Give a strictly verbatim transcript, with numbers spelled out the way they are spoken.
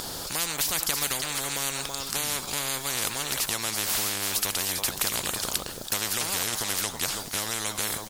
Man snackar med dem och man, man vad, vad, vad är man liksom? Ja, men vi får ju starta en YouTube-kanal. Ja, vi vloggar ju, kommer vi vlogga. Ja, vi vloggar ju.